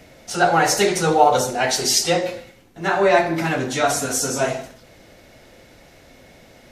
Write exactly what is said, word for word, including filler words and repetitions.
so that when I stick it to the wall it doesn't actually stick. And that way I can kind of adjust this as I